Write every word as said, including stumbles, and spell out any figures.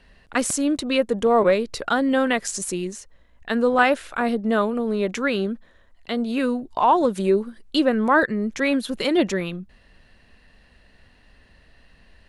I seemed to be at the doorway to unknown ecstasies, and the life I had known only a dream, and you, all of you, even Martin, dreams within a dream.